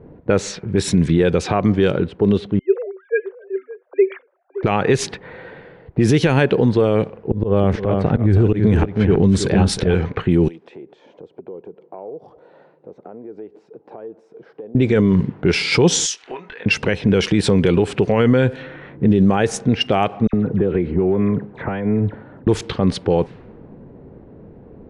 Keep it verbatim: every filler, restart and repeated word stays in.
Das wissen wir, das haben wir als Bundesregierung im Blick. Klar ist, die Sicherheit unserer, unserer Staatsangehörigen hat für uns erste Priorität. Das bedeutet auch, dass angesichts teils ständigem Beschuss und entsprechender Schließung der Lufträume in den meisten Staaten der Region kein Lufttransport